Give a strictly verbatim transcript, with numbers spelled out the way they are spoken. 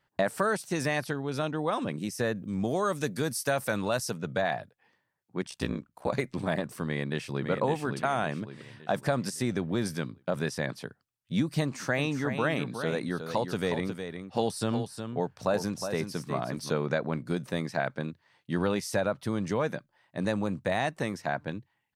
At first, his answer was underwhelming. He said more of the good stuff and less of the bad, which didn't quite land for me initially. But over time, I've come to see the wisdom of this answer. You can train your brain so that you're cultivating wholesome or pleasant states of mind so that when good things happen, you're really set up to enjoy them. And then when bad things happen,